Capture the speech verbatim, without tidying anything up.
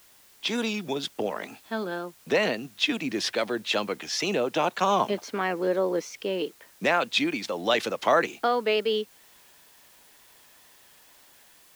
Judy was boring. Hello. Then Judy discovered Chumba Casino dot com. It's my little escape. Now Judy's the life of the party. Oh, baby.